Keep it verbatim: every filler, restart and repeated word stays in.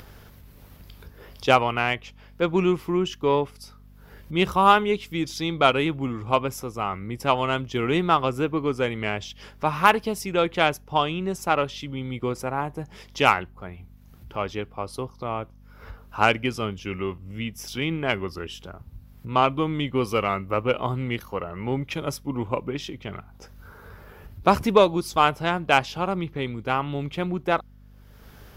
جوانک به بلور فروش گفت میخواهم یک ویترین برای بلورها بسازم. میتوانم جلوی مغازه بگذاریمش و هر کسی را که از پایین سراشیبی میگذرد جلب کنیم. تاجر پاسخ داد هرگز آن جلو ویترین نگذاشتم. مردم میگذرند و به آن میخورند. ممکن است بلورها بشکنند. وقتی با گوسفندهایم دشت‌ها را میپیمودم ممکن بود در